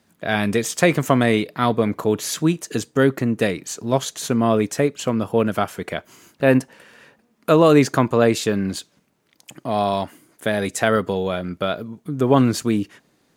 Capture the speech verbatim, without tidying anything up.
And it's taken from a album called Sweet as Broken Dates, Lost Somali Tapes from the Horn of Africa. And a lot of these compilations are fairly terrible, um, but the ones we